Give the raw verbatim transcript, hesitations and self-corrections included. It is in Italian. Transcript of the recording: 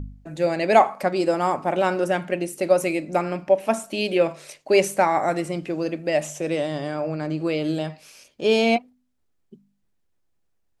ragione, però capito, no? Parlando sempre di queste cose che danno un po' fastidio, questa ad esempio potrebbe essere una di quelle. E